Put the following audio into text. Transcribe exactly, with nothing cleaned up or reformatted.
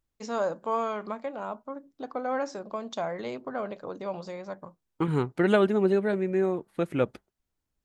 Eso por más que nada por la colaboración con Charlie y por la única última música que sacó. Ajá, pero la última música para mí medio fue flop.